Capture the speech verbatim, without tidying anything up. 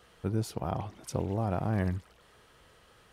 For this, wow, that's a lot of iron.